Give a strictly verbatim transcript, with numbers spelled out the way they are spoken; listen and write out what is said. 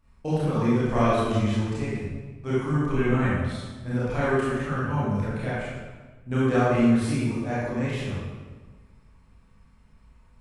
Ultimately, the prize was usually taken, but a crew put in irons, and the pirates returned home with their capture, no doubt being received with acclamation.